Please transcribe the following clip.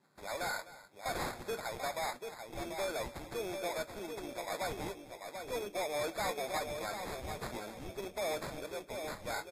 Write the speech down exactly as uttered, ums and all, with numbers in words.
有啦，不時都提及啊，面對嚟自中國嘅挑戰同埋威脅，中國外交部發言人日前已經多次咁樣表示啊，